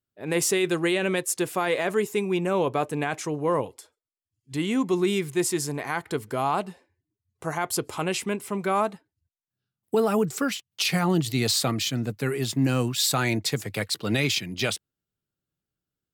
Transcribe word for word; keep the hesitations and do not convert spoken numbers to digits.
And they say the Reanimates defy everything we know about the natural world. Do you believe this is an act of God? Perhaps a punishment from God? Well, I would first challenge the assumption that there is no scientific explanation, just